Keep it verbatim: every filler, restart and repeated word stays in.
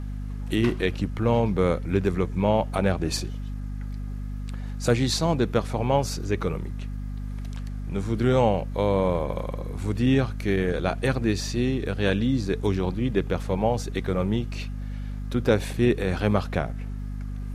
et, et qui plombe le développement en R D C. S'agissant des performances économiques, nous voudrions euh, vous dire que la R D C réalise aujourd'hui des performances économiques tout à fait remarquables.